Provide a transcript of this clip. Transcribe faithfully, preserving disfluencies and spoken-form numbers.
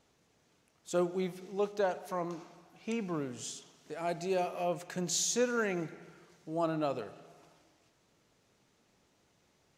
So we've looked at from Hebrews the idea of considering one another.